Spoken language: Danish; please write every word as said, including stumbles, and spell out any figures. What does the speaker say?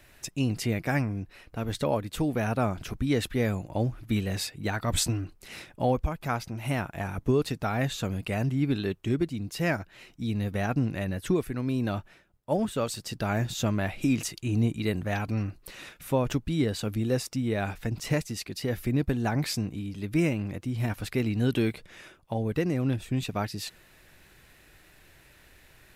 En til ad gangen, der består af de to værter, Tobias Bjerg og Vilas Jacobsen. Og podcasten her er både til dig, som gerne lige vil dyppe dine tær i en verden af naturfænomener, og så også til dig, som er helt inde i den verden. For Tobias og Vilas, de er fantastiske til at finde balancen i leveringen af de her forskellige neddyk, og den evne synes jeg faktisk